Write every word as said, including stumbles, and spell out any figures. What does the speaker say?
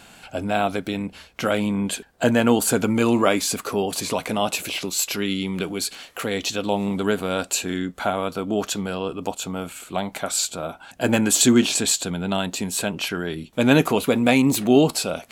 and now they've been drained. And then also the mill race, of course, is like an artificial stream that was created along the river to power the water mill at the bottom of Lancaster. And then the sewage system in the nineteenth century. And then, of course, when Mains Water